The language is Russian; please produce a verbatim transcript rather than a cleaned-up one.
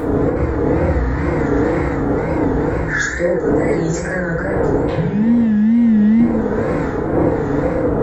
Что подарить крокодилу?